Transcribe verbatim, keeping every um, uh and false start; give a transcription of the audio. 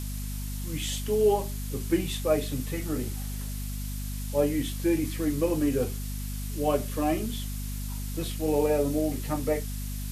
restore the B-space integrity. I use thirty-three millimeter wide frames. This will allow them all to come back